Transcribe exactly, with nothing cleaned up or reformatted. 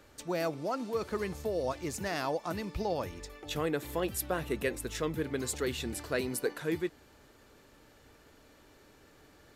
where one worker in four is now unemployed. China fights back against the Trump administration's claims that COVID